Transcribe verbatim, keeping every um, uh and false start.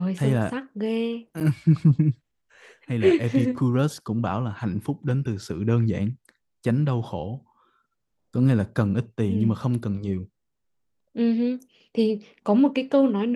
Ôi Hay sâu là sắc ghê. hay là Epicurus cũng bảo là hạnh phúc đến từ sự đơn giản, tránh đau khổ. Có nghĩa là cần ít tiền nhưng Ừ. mà không cần nhiều. Ừ hứ. Thì có một cái câu nói